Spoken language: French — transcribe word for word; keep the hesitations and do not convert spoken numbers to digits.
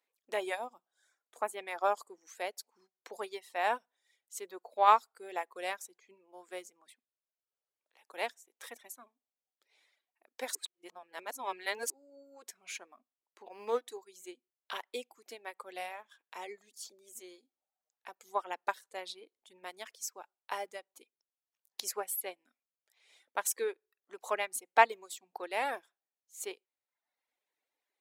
D'ailleurs, troisième erreur que vous faites, que vous pourriez faire, c'est de croire que la colère, c'est une mauvaise émotion. La colère, c'est très très simple. Personne dans l'Amazon me laisse tout un chemin pour m'autoriser à écouter ma colère, à l'utiliser, à pouvoir la partager d'une manière qui soit adaptée, qui soit saine. Parce que le problème, c'est pas l'émotion colère, c'est